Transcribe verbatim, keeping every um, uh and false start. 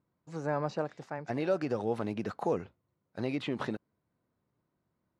וזה ממש על הכתפיים. אני לא אגיד הרוב, אני אגיד הכל. אני אגיד שמבחינת